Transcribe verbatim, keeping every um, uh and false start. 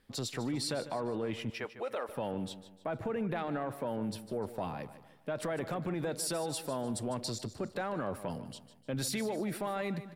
us to reset our relationship with our phones by putting down our phones for five. That's right, a company that sells phones wants us to put down our phones. And to see what we find,